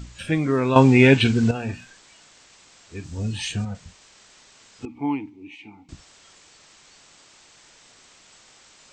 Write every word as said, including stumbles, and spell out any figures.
finger along the edge of the knife. It was sharp. The point was sharp.